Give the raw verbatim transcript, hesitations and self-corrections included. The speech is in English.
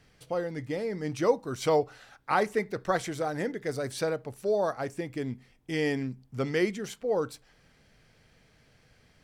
player in the game in Joker. So I think the pressure's on him because I've said it before. I think in in the major sports,